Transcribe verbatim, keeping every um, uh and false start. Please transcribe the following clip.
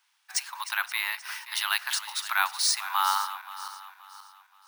psychoterapie a že lékařskou zprávu si má